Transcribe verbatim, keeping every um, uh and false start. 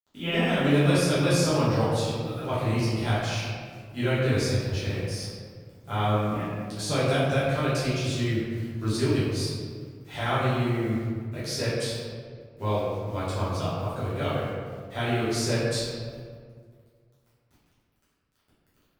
Yeah, I mean, unless unless someone drops y- like an easy catch, you don't get a second chance. Um, Yeah. so that that kind of teaches you resilience. How do you accept, well, my time's up, I've got to go? How do you accept